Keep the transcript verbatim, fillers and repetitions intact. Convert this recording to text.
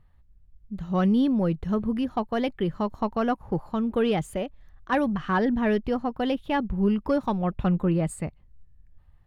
ধনী মধ্যভোগীসকলে কৃষকসকলক শোষণ কৰি আছে আৰু ভাল ভাৰতীয়সকলে সেয়া ভুলকৈ সমৰ্থন কৰি আছে।